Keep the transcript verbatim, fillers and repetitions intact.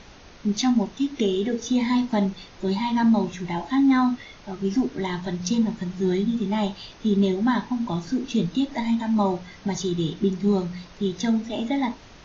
Trong một thiết kế được chia hai phần với hai gam màu chủ đạo khác nhau, ví dụ là phần trên và phần dưới như thế này, thì nếu mà không có sự chuyển tiếp giữa hai gam màu mà chỉ để bình thường thì trông sẽ rất là